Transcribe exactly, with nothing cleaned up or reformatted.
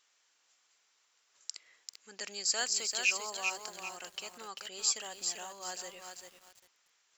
модернизация тяжелого атомного ракетного крейсера адмирал лазарев